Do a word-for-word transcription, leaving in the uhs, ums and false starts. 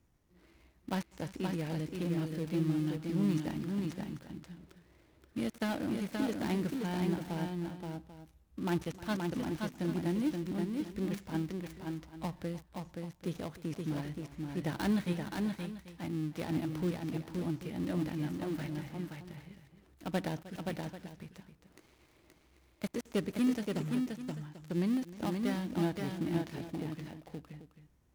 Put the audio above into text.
was das ideale Thema für den Monat Juni sein, Juni sein könnte. Mir ist da irgendwie vieles eingefallen, aber, aber manches passt, manches, manches dann wieder nicht. Und ich bin gespannt, bin gespannt, ob es, ob es dich auch diesmal wieder anregt, anregt, einen, dir einen Impuls, einen Impuls und dir in irgendeiner Form weiterhilft. Aber dazu, aber dazu später. Es ist der Beginn des Sommers, zumindest auf der nördlichen Erdhalbkugel.